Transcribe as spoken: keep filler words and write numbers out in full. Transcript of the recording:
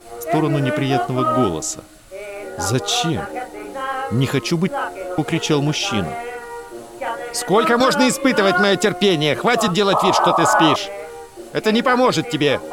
в сторону неприятного голоса. «Зачем? Не хочу быть...» — укричал мужчина. «Сколько можно испытывать мое терпение? Хватит делать вид, что ты спишь. Это не поможет тебе.